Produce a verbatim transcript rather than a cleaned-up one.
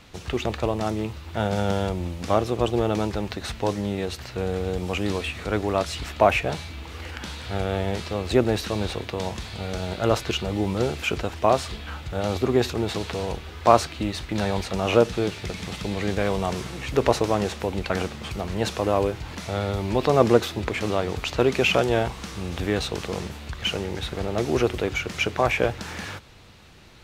Tuż nad kolonami e, bardzo ważnym elementem tych spodni jest e, możliwość ich regulacji w pasie. E, to z jednej strony są to e, elastyczne gumy wszyte w pas, e, z drugiej strony są to paski spinające na rzepy, które po prostu umożliwiają nam dopasowanie spodni tak, żeby po prostu nam nie spadały. E, Motona Blackstone posiadają cztery kieszenie, dwie są to kieszenie umiejscowione na górze, tutaj przy, przy pasie.